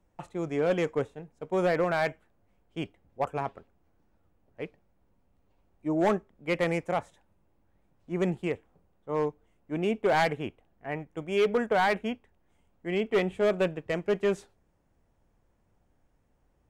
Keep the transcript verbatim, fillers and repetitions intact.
asked you the earlier question, suppose I do not add heat, what will happen, right? You will not get any thrust even here. So, you need to add heat, and to be able to add heat you need to ensure that the temperatures